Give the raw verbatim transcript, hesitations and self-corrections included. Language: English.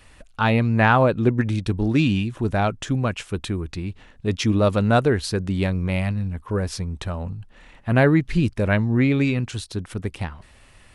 "I am now at liberty to believe, without too much fatuity, that you love another," said the young man in a caressing tone, "and I repeat that I am really interested for the Count."